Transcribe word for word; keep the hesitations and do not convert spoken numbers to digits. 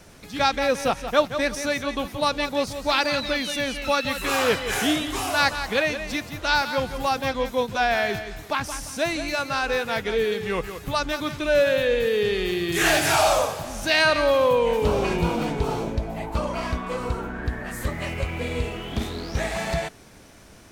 De cabeça, é o terceiro do Flamengo, aos quarenta e seis, pode crer. Inacreditável, Flamengo com dez. Passeia na Arena Grêmio. Flamengo três, zero.